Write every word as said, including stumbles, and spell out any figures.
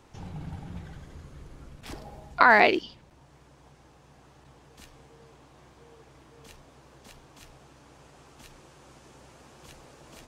Alrighty.